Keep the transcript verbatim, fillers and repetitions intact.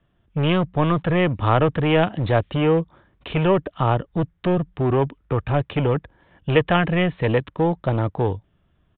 ᱱᱤᱭᱟᱹ ᱯᱚᱱᱚᱛ ᱨᱮ ᱵᱷᱟᱨᱚᱛ ᱨᱮᱭᱟᱜ ᱡᱟᱹᱛᱤᱭᱟᱹᱨᱤ ᱠᱷᱮᱞᱳᱰ ᱟᱨ ᱩᱛᱛᱚᱨᱼᱯᱩᱨᱩᱵ ᱴᱚᱴᱷᱟ ᱠᱷᱮᱞᱳᱰ ᱞᱮᱛᱟᱲ ᱨᱮ ᱥᱮᱞᱮᱫ ᱠᱚ ᱠᱟᱱᱟ ᱠᱚ ᱾